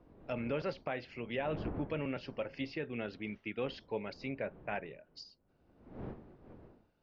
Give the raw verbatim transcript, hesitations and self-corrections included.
Ambdós espais fluvials ocupen una superfície d'unes vint-i-dos coma cinc hectàrees.